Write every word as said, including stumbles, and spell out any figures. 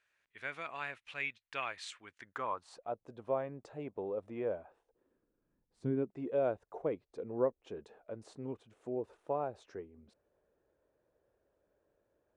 If ever I have played dice with the gods at the divine table of the earth, so that the earth quaked and ruptured and snorted forth fire streams,